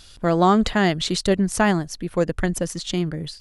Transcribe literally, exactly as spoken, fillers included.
For a long time she stood in silence before the princess's chambers.